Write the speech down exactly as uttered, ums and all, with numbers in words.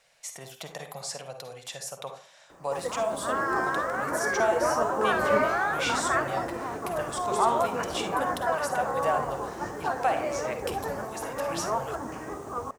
Siete tutti e tre conservatori, c'è stato Boris Johnson, poco dopo Liz Truss, e infine Rishi Sunak, che dallo scorso venticinque ottobre sta guidando il paese che comunque sta attraversando una